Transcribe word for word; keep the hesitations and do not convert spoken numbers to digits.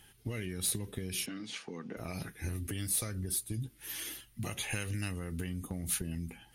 Various locations for the ark have been suggested but have never been confirmed.